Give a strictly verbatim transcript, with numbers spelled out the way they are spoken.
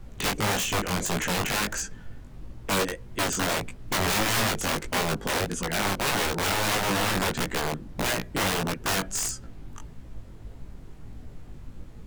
taking a shoot on some train tracks, but it's like, in my mind, it's like overplayed. It's like, I don't know, why do I ever want to go take a, you know, like that's,